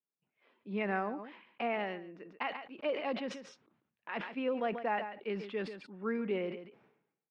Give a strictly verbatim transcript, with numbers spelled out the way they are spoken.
You know? And at I I just I feel like that is just rooted